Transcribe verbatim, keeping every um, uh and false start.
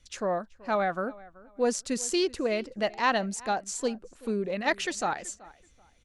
chore, however, was to see to it that Adams got sleep, food, and exercise.